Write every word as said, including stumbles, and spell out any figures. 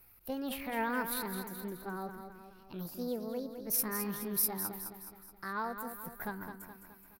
"Finish her off," shouted Snoop, and he leaped beside himself out of the cart.